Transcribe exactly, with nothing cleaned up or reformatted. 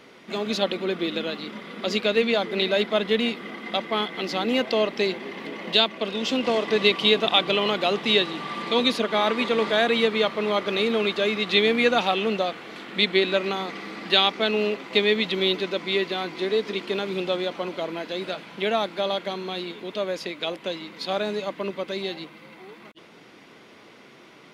ਕਿਉਂਕਿ ਸਾਡੇ ਕੋਲੇ ਬੇਲਰ ਆ ਜੀ, ਅਸੀਂ ਕਦੇ ਵੀ ਅੱਗ ਨਹੀਂ ਲਾਈ। ਪਰ ਜਿਹੜੀ ਆਪਾਂ ਇਨਸਾਨੀਅਤ ਤੌਰ ਤੇ ਜਾਂ ਪ੍ਰਦੂਸ਼ਣ ਤੌਰ ਤੇ ਦੇਖੀਏ ਤਾਂ ਅੱਗ ਲਾਉਣਾ ਗਲਤੀ ਹੈ ਜੀ, ਕਿਉਂਕਿ ਸਰਕਾਰ ਵੀ ਚਲੋ ਕਹਿ ਰਹੀ ਹੈ ਵੀ ਆਪਾਂ ਨੂੰ ਅੱਗ ਨਹੀਂ ਲਾਉਣੀ ਚਾਹੀਦੀ। ਜਿਵੇਂ ਵੀ ਇਹਦਾ ਹੱਲ ਹੁੰਦਾ ਵੀ ਬੇਲਰ ਨਾਲ ਜਾਂ ਆਪਾਂ ਨੂੰ ਕਿਵੇਂ ਵੀ ਜ਼ਮੀਨ 'ਚ ਦੱਬੀਏ ਜਾਂ ਜਿਹੜੇ ਤਰੀਕੇ ਨਾਲ ਵੀ ਹੁੰਦਾ ਵੀ ਆਪਾਂ ਨੂੰ ਕਰਨਾ ਚਾਹੀਦਾ। ਜਿਹੜਾ ਅੱਗ ਵਾਲਾ ਕੰਮ ਆ ਜੀ ਉਹ ਤਾਂ ਵੈਸੇ ਗਲਤ ਹੈ ਜੀ, ਸਾਰਿਆਂ ਦੇ ਆਪਾਂ ਨੂੰ ਪਤਾ ਹੀ ਹੈ ਜੀ।